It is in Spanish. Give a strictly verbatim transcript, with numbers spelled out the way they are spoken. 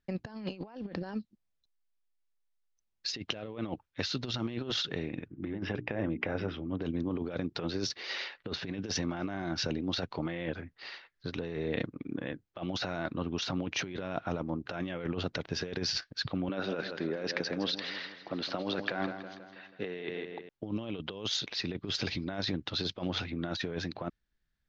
Cuentan igual, ¿verdad? Sí, claro, bueno, estos dos amigos eh, viven cerca de mi casa, somos del mismo lugar, entonces los fines de semana salimos a comer, pues, le- eh, vamos a, nos gusta mucho ir a, a la montaña a ver los atardeceres, es como una de las actividades que hacemos cuando estamos acá. Eh, uno de los dos sí le gusta el gimnasio, entonces vamos al gimnasio de vez en cuando.